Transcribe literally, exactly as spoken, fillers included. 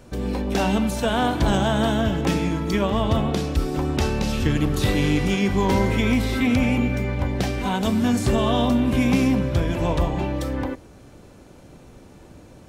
감사 않으며 주님 친히 보이신 한없는 섬김으로